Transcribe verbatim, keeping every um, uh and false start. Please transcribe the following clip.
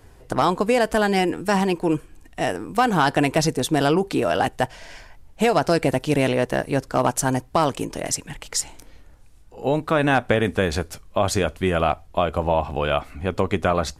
Vai onko vielä tällainen vähän niin kuin vanha-aikainen käsitys meillä lukijoilla, että he ovat oikeita kirjailijoita, jotka ovat saaneet palkintoja esimerkiksi? On kai nämä perinteiset asiat vielä aika vahvoja. Ja toki tällaiset